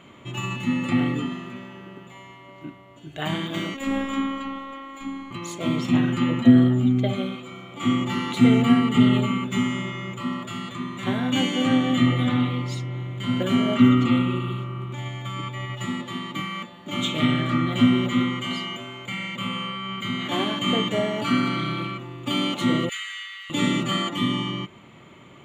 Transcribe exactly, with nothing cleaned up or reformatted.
And Bob says happy birthday to you. Have a nice birthday, Janet. Happy birthday to you.